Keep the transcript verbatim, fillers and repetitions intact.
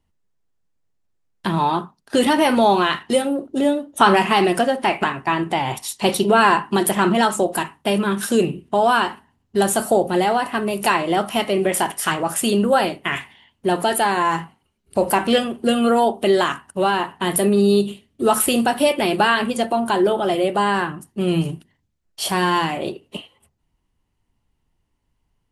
อ๋อคือถ้าแพรมองอะเรื่องเรื่องความท้าทายมันก็จะแตกต่างกันแต่แพรคิดว่ามันจะทำให้เราโฟกัสได้มากขึ้นเพราะว่าเราสโคปมาแล้วว่าทำในไก่แล้วแพรเป็นบริษัทขายวัคซีนด้วยอ่ะเราก็จะโฟกัสเรื่องเรื่องโรคเป็นหลักว่าอาจจะมีวัคซีนประเภทไหนบ้างที่จะป้องกันโรคอะไรได้บ้างอืมใช่